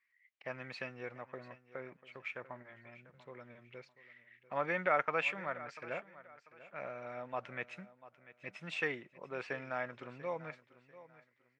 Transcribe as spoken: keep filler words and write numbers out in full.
Kendimi senin yerine koymakta çok şey yapamıyorum yani. Zorlanıyorum biraz. Ama benim bir arkadaşım var mesela. Eee adı Metin. Metin şey, o da seninle aynı durumda. O mes-